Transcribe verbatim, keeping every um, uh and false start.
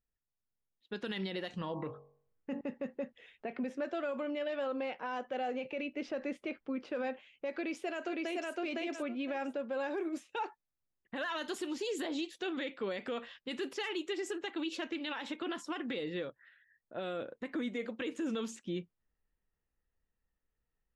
Jsme to neměli tak nobl. Tak my jsme to nobl měli velmi a teda některý ty šaty z těch půjčoven, jako když se na to, když teď se na to teď podívám, to byla hrůza. Hele, ale to si musíš zažít v tom věku, jako, mě to třeba líto, že jsem takový šaty měla až jako na svatbě, že jo, uh, takový ty jako princeznovský.